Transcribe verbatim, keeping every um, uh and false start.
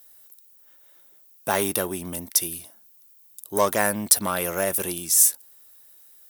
Bide a wee minty, log in to my reveries.